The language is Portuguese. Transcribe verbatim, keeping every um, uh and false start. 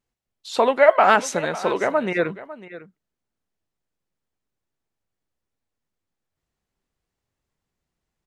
Só lugar massa, né? Só lugar maneiro.